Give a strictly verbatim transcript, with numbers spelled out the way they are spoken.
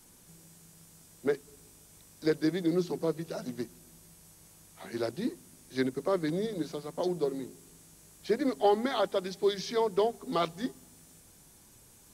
Mais les devis ne nous sont pas vite arrivés. Alors, il a dit, je ne peux pas venir, ne sachant pas où dormir. J'ai dit, mais on met à ta disposition donc mardi